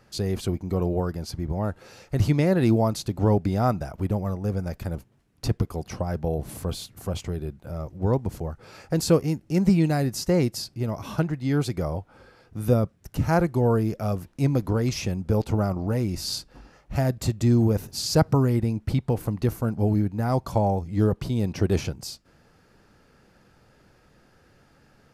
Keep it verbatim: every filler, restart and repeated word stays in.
safe so we can go to war against the people who aren't. And humanity wants to grow beyond that. We don't want to live in that kind of typical tribal, frust frustrated uh, world before. And so in, in the United States, you know, a hundred years ago, the category of immigration built around race had to do with separating people from different, what we would now call European traditions.